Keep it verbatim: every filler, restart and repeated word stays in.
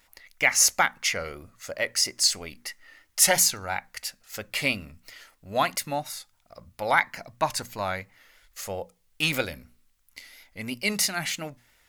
Gazpacho for Exit Suite, Tesseract for King, White Moth, Black Butterfly for Evelyn. In the international